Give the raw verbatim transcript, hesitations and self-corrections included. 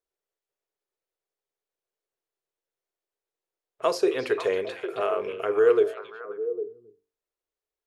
I'll say entertained. Um, I rarely